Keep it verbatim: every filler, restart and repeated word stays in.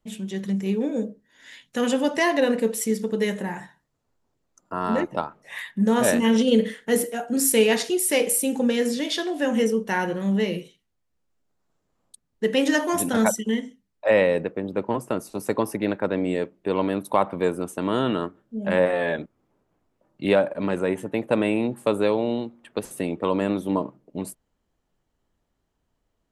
no dia trinta e um, então eu já vou ter a grana que eu preciso para poder entrar. Ah, Entendeu? tá. Nossa, É. imagina. Mas eu não sei, acho que em seis- cinco meses a gente já não vê um resultado, não vê? Depende da De- na ca- constância, né? É, depende da constância. Se você conseguir ir na academia pelo menos quatro vezes na semana, Hum. é, e a- mas aí você tem que também fazer um, tipo assim, pelo menos uma, uns